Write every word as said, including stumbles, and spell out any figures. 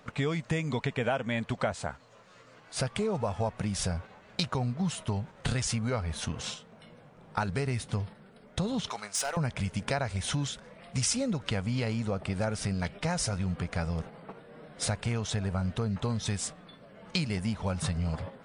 porque hoy tengo que quedarme en tu casa. Zaqueo bajó a prisa y con gusto recibió a Jesús. Al ver esto, todos comenzaron a criticar a Jesús, diciendo que había ido a quedarse en la casa de un pecador. Zaqueo se levantó entonces y le dijo al Señor: